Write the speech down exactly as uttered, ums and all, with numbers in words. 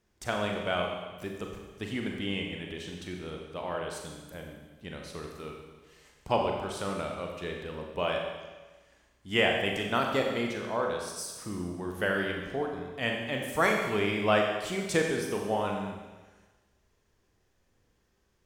telling about the, the the human being in addition to the the artist and, and you know sort of the public persona of Jay Dilla. But yeah, they did not get major artists who were very important. And and frankly, like Q-Tip is the one